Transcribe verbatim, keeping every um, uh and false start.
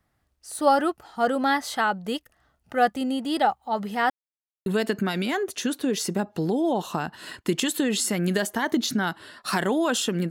स्वरूपहरूमा शाब्दिक, प्रतिनिधि र अभ्यास. В этот момент чувствуешь себя плохо, ты чувствуешь себя недостаточно хорошим,